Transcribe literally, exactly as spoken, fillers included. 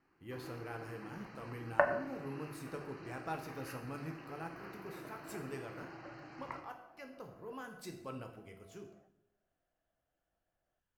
यो सङ्ग्रहालयमा तमिलनाडु र रोमनसितको व्यापारसित सम्बन्धित कलाकृतिको साक्षी हुँदै गर्दा म त अत्यन्त रोमाञ्चित बन्न पुगेको छु।